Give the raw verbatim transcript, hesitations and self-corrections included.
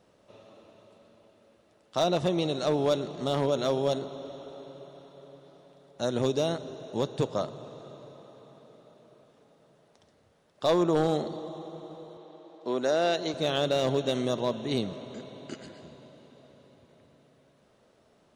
قال: فمن الأول. ما هو الأول؟ الهدى والتقى. قوله: أولئك على هدى من ربهم،